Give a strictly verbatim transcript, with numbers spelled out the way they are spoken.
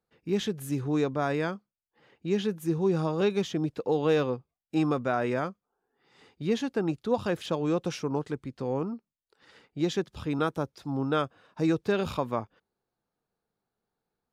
יש את זיהוי הבעיה, יש את זיהוי הרגע שמתעורר עם הבעיה, יש את הניתוח האפשרויות השונות לפתרון, יש את בחינת התמונה היותר רחבה,